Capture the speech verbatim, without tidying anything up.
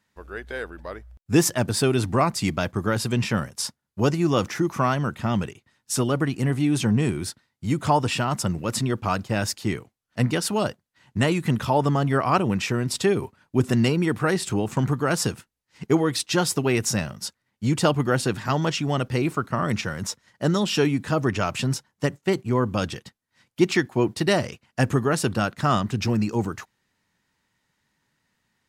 Have a great day, everybody. This episode is brought to you by Progressive Insurance. Whether you love true crime or comedy, celebrity interviews or news, you call the shots on what's in your podcast queue. And guess what? Now you can call them on your auto insurance too with the Name Your Price tool from Progressive. It works just the way it sounds. You tell Progressive how much you want to pay for car insurance, and they'll show you coverage options that fit your budget. Get your quote today at progressive dot com to join the over